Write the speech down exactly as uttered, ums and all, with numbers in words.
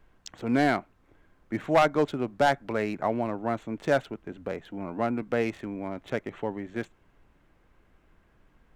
So now, before I go to the back blade, I want to run some tests with this base. We want to run the base and we want to check it for resistance.